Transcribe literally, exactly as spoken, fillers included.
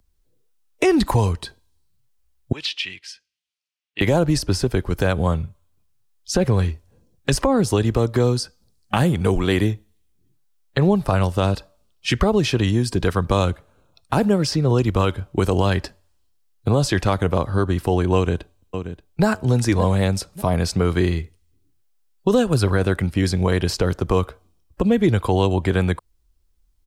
End quote. Which cheeks? You gotta be specific with that one. Secondly, as far as Ladybug goes, I ain't no lady. And one final thought, she probably should have used a different bug. I've never seen a ladybug with a light. Unless you're talking about Herbie Fully Loaded. Loaded. Not Lindsay Lohan's finest movie. Well, that was a rather confusing way to start the book, but maybe Nicola will get in the...